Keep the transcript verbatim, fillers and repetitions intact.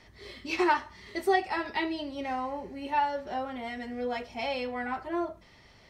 Yeah, it's like, um, I mean, you know, we have O and M and we're like, hey, we're not gonna,